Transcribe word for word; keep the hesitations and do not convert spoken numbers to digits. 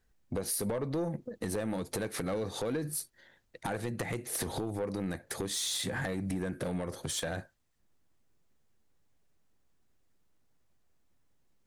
بس برضه زي ما قلت لك في الاول خالص، عارف انت حته الخوف برضه انك تخش حاجه جديده انت اول مره تخشها.